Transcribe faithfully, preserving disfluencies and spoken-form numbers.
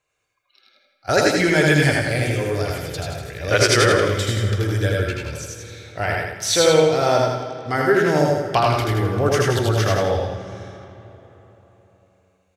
I like that you and I didn't have any overlap for the top three. I like That's true. Two completely dead originals. All right. So uh, my original bottom three were More Triples, More Trouble,